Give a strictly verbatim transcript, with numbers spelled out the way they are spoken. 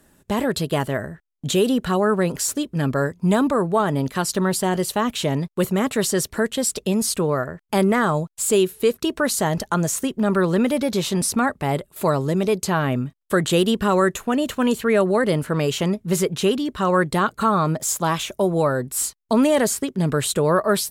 better together. J D Power ranks Sleep Number number one in customer satisfaction with mattresses purchased in-store. And now, save fifty percent on the Sleep Number Limited Edition Smart Bed for a limited time. For J D Power twenty twenty-three award information, visit j d power dot com slash awards. Only at a Sleep Number store or